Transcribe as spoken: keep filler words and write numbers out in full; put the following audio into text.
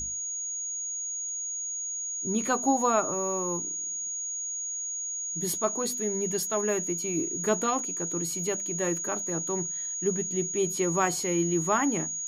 Никакого э, беспокойства им не доставляют эти гадалки, которые сидят, кидают карты о том, любит ли Петя, Вася или Ваня.